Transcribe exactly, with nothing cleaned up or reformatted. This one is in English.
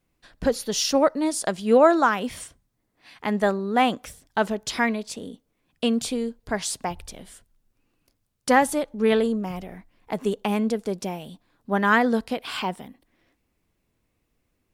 puts the shortness of your life and the length of eternity into perspective. Does it really matter at the end of the day when I look at heaven